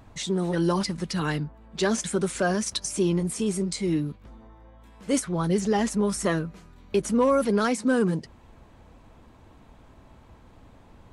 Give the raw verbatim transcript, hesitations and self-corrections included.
a lot of the time, just for the first scene in season two. This one is less more so. It's more of a nice moment.